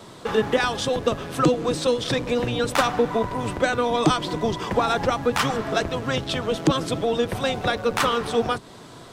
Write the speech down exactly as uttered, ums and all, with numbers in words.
The Dow sold the flow was so sickenly unstoppable. Bruce Banner all obstacles while I drop a jewel like the rich irresponsible, inflamed like a tonsil. My